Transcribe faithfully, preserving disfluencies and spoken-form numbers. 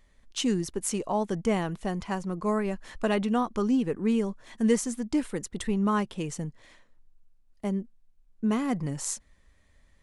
Choose but see all the damned phantasmagoria, but I do not believe it real, and this is the difference between my case and... and... madness.